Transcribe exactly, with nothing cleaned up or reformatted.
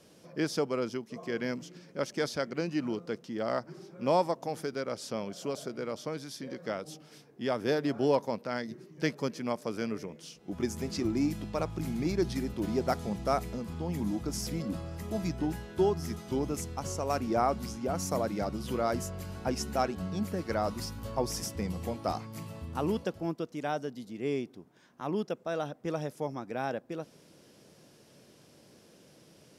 Esse é o Brasil que queremos. Eu acho que essa é a grande luta, que a nova confederação e suas federações e sindicatos e a velha e boa CONTAG tem que continuar fazendo juntos. O presidente eleito para a primeira diretoria da CONTAG, Antônio Lucas Filho, convidou todos e todas, assalariados e assalariadas rurais, a estarem integrados ao sistema CONTAG. A luta contra a tirada de direito, a luta pela, pela reforma agrária, pela